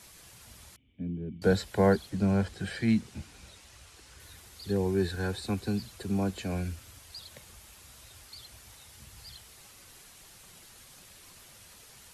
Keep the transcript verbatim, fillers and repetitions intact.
And the best part, you don't have to feed. They always have something to munch on.